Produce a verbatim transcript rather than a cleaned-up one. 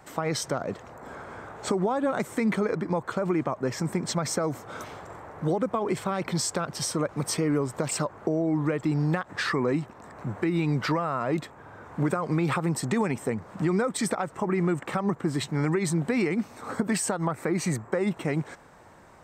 fire started. So why don't I think a little bit more cleverly about this and think to myself, what about if I can start to select materials that are already naturally being dried without me having to do anything? You'll notice that I've probably moved camera position, and the reason being, this side of my face is baking.